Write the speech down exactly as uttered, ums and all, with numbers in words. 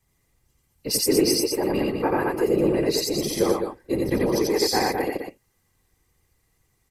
Estilísticament va mantenir una distinció entre música sacra.